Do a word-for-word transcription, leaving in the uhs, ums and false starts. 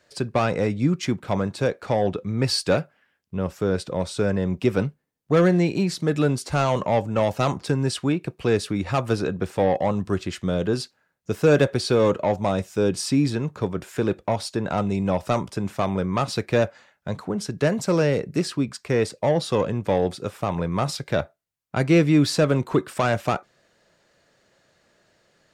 by a YouTube commenter called Mister, no first or surname given. We're in the East Midlands town of Northampton this week, a place we have visited before on British Murders. The third episode of my third season covered Philip Austin and the Northampton family massacre, and coincidentally, this week's case also involves a family massacre. I gave you seven quick fire facts.